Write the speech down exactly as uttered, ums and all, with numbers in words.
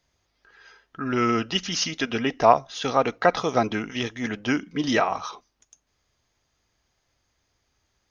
Le déficit de l'État sera de quatre-vingt-deux virgule deux milliards.